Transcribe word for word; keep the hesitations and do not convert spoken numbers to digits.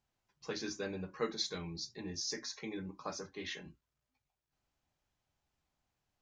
Places them in the protostomes in his six-kingdom classification.